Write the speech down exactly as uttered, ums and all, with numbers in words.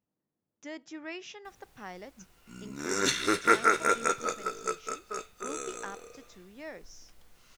The duration of the pilot, including the time for the implementation, will be up to two years.